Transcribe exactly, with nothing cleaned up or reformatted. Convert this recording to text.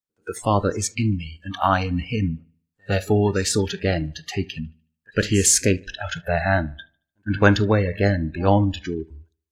The Father is in me, and I in him. Therefore they sought again to take him, but he escaped out of their hand, and went away again beyond Jordan,